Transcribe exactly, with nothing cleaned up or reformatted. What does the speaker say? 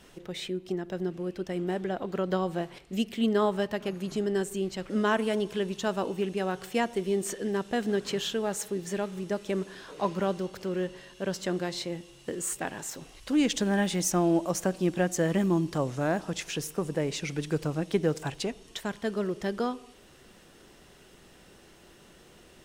Posiłki na pewno były tutaj meble ogrodowe, wiklinowe, tak jak widzimy na zdjęciach. Maria Niklewiczowa uwielbiała kwiaty, więc na pewno cieszyła swój wzrok widokiem ogrodu, który rozciąga się z tarasu. Tu jeszcze na razie są ostatnie prace remontowe, choć wszystko wydaje się już być gotowe. Kiedy otwarcie? czwartego lutego